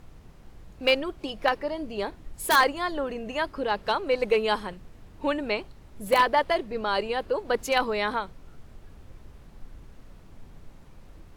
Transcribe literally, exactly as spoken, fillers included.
ਮੈਨੂੰ ਟੀਕਾਕਰਨ ਦੀਆਂ ਸਾਰੀਆਂ ਲੋੜੀਂਦੀਆਂ ਖ਼ੁਰਾਕਾਂ ਮਿਲ ਗਈਆਂ ਹਨ। ਹੁਣ ਮੈਂ ਜ਼ਿਆਦਾਤਰ ਬਿਮਾਰੀਆਂ ਤੋਂ ਬਚਿਆ ਹੋਇਆ ਹਾਂ।